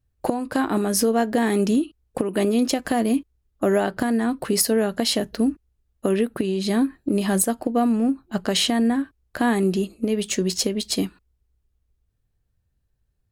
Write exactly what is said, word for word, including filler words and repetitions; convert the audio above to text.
Kwonka amazooba agandi kuruga nyenkyakare orwakana kuhisa orwakashatu orurikwija nihaza kubamu akashana kandi n'ebicu bikye bikye.